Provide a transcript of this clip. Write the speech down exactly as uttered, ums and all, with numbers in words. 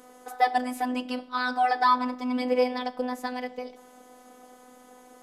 പ്രതിസന്ധിക്കും ആഗോളതാപനത്തിനുമെതിരെ നടക്കുന്ന സമരത്തിൽ